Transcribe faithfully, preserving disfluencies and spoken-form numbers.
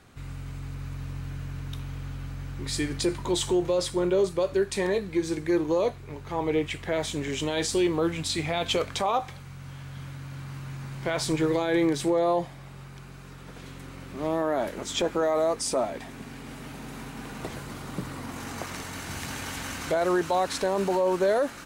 You can see the typical school bus windows, but they're tinted. Gives it a good look. Will accommodate your passengers nicely. Emergency hatch up top. Passenger lighting as well. Alright, let's check her out outside. Battery box down below there.